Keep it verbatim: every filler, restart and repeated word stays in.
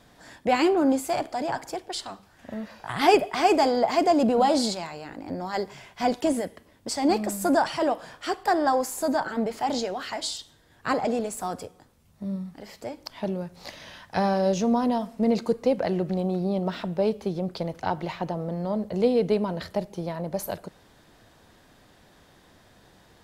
بيعاملوا النساء بطريقه كتير بشعه. هيدا هيدا هيدا اللي بيوجع، يعني انه هال هالكذب. مشان هيك الصدق حلو، حتى لو الصدق عم بفرجي وحش على القليله صادق. عرفتي؟ حلوه. آه جمانة، من الكتاب اللبنانيين ما حبيتي يمكن تقابلي حدا منهم؟ ليه دايما اخترتي يعني بس الكتاب